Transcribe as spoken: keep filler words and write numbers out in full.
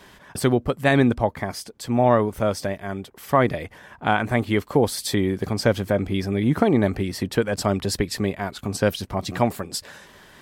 So we'll put them in the podcast tomorrow, Thursday and Friday. Uh, and thank you, of course, to the Conservative M Ps and the Ukrainian M Ps who took their time to speak to me at Conservative Party conference.